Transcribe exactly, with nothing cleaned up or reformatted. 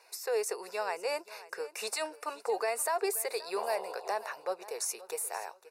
소에서 운영하는 그 귀중품 보관 서비스를 이용하는 것도 한 방법이 될 수 있겠어요.